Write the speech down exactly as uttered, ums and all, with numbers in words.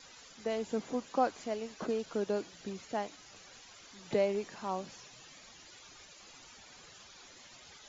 There is a food court selling Kuih Kodok beside Derrick's house.